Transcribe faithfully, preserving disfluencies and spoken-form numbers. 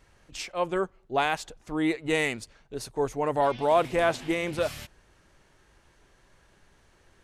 each of their last three games. This, of course, one of our broadcast games. Uh,